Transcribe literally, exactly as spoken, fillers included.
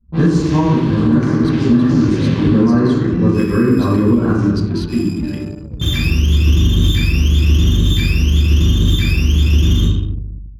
This topic and message was necessary to realize was a very valuable asset to speak.